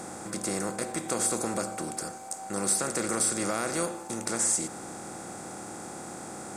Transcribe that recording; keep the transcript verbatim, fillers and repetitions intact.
Vipiteno è piuttosto combattuta, nonostante il grosso divario in classifica.